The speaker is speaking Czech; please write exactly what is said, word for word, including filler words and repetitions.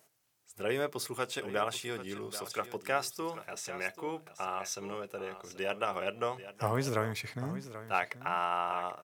Zdravíme posluchače u dalšího dílu Softcraft podcastu. Já jsem Jakub a se mnou je tady jako vždy Jarda. Ahoj Jardo. Ahoj, zdravím všechny. Ahoj, zdravím tak všechny. A